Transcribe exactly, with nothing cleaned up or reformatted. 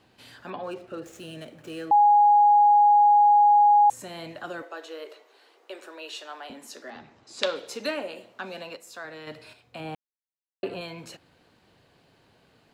I'm always posting daily and other budget information on my Instagram. So today I'm gonna get started and into